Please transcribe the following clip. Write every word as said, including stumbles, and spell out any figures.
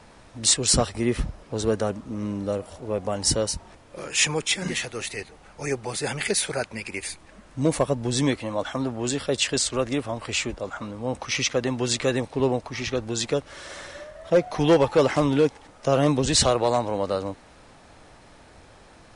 بسیار سخت گرفت، باز باید در در بانیساس. شما چی اندیشه داشتید؟ آیا بازی همیشه صورت میگرفت؟ ما فقط بازی میکنیم، الحمدلله بازی خیلی چه صورت گرفت، هم خوش شد الحمدلله. ما کوشش کردیم بازی کردیم، کلوب هم کوشش کرد بازی کرد، خیلی کلوب که الحمدلله در این بازی سربلند اومد از ما.